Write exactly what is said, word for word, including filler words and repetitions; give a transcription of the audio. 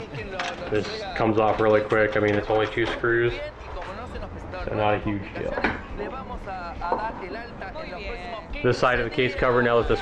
This comes off really quick. I mean, it's only two screws, so not a huge deal. This side of the case cover, now that this